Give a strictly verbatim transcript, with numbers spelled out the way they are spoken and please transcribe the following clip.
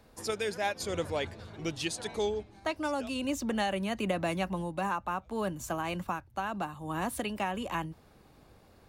So there's that sort of like logistical. Teknologi ini sebenarnya tidak banyak mengubah apapun selain fakta bahwa seringkali Anda